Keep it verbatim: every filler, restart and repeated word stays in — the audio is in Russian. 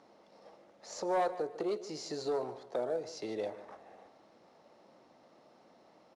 Сваты, третий сезон, вторая серия.